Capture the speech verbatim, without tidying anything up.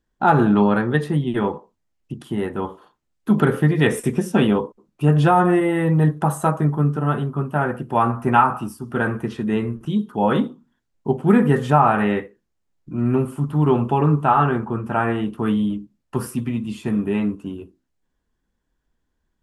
Allora, invece io ti chiedo, tu preferiresti, che so io, viaggiare nel passato e incontro- incontrare tipo antenati, super antecedenti tuoi, oppure viaggiare in un futuro un po' lontano e incontrare i tuoi possibili discendenti?